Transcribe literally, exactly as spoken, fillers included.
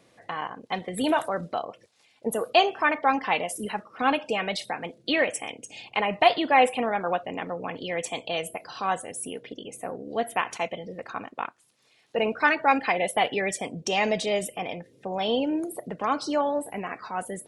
um, emphysema or both. And so in chronic bronchitis, you have chronic damage from an irritant. And I bet you guys can remember what the number one irritant is that causes C O P D. So what's that? Type it into the comment box. But in chronic bronchitis, that irritant damages and inflames the bronchioles, and that causes